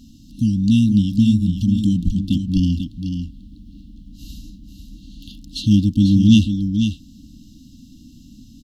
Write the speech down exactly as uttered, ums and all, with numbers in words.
ก่อนหน้านี้ก็ยังเห็นทำตัวปกติดีใครจะไปรู้นี่